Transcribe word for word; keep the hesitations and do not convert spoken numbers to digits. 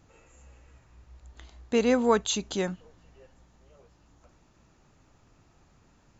переводчики